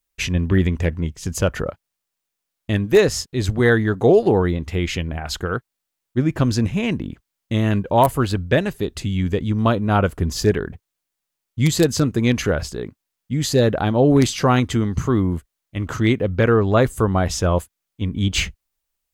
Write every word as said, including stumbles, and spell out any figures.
and breathing techniques, et cetera. And this is where your goal orientation, asker, really comes in handy and offers a benefit to you that you might not have considered. You said something interesting. You said, I'm always trying to improve and create a better life for myself in each